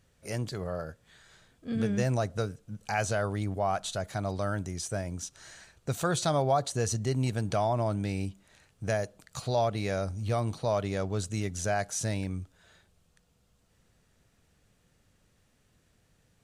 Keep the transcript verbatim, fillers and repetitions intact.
into her. Mm-hmm. But then, like, the as I rewatched, I kind of learned these things. The first time I watched this, it didn't even dawn on me that Claudia, young Claudia, was the exact same